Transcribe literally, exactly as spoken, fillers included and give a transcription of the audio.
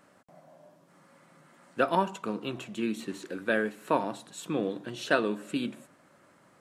The article introduces a very fast, small and shallow feed.